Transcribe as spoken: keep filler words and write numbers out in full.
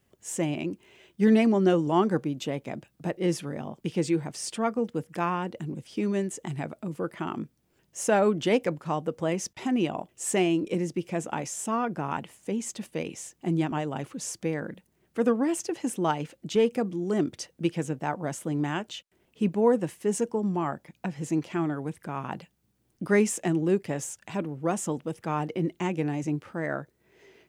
saying, "Your name will no longer be Jacob, but Israel, because you have struggled with God and with humans and have overcome." So Jacob called the place Peniel, saying, "It is because I saw God face to face, and yet my life was spared." For the rest of his life, Jacob limped because of that wrestling match. He bore the physical mark of his encounter with God. Grace and Lucas had wrestled with God in agonizing prayer.